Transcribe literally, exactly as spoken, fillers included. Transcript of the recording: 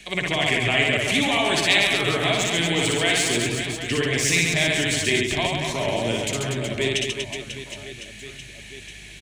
eleven o'clock at night, a few hours after her husband was arrested during a Saint Patrick's Day pub crawl that turned a bit